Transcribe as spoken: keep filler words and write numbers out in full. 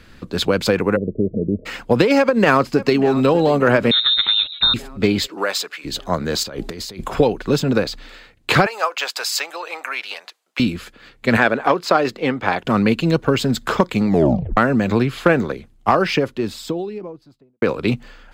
this website or whatever the case may be. Well, they have announced that they will no longer have any beef-based recipes on this site. They say, quote, listen to this, cutting out just a single ingredient, beef, can have an outsized impact on making a person's cooking more environmentally friendly. Our shift is solely about sustainability.